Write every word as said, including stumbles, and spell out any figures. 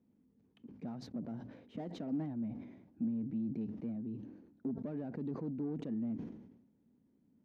क्या पता, शायद चढ़ना है हमें, मे बी देखते हैं। अभी ऊपर जाके देखो दो चल रहे हैं।